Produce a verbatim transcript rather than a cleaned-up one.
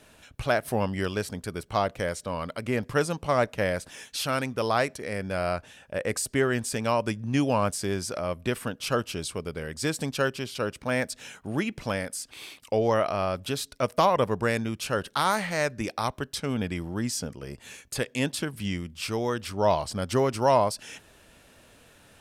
platform you're listening to this podcast on. Again, Prism Podcast, shining the light and uh, experiencing all the nuances of different churches, whether they're existing churches, church plants, replants, or uh, just a thought of a brand new church. I had the opportunity recently to interview George Ross. Now, George Ross